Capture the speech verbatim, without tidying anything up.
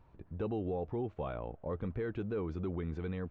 double wall profile are compared to those of the wings of an airplane.